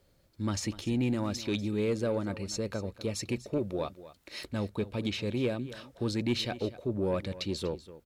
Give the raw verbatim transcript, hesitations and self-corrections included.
Masikini na wasiojiweza wanateseka kwa kiasi kikubwa, na ukwepaji sheria huzidisha ukubwa wa tatizo.